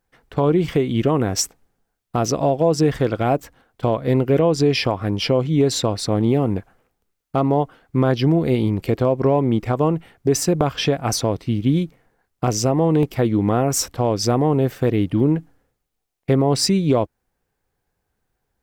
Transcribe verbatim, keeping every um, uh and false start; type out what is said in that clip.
تاریخ ایران است. از آغاز خلقت تا انقراض شاهنشاهی ساسانیان. اما مجموع این کتاب را میتوان به سه بخش اساطیری از زمان کیومرث تا زمان فریدون، حماسی یا